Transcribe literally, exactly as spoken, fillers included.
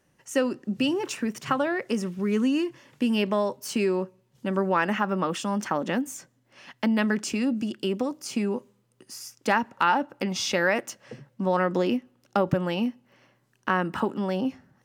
So being a truth teller is really being able to, number one, have emotional intelligence, and number two, be able to step up and share it vulnerably, openly, um, potently,